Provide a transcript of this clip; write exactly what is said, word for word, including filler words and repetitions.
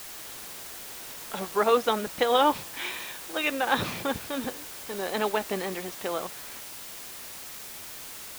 a rose on the pillow. Look at that. and, a, and a weapon under his pillow.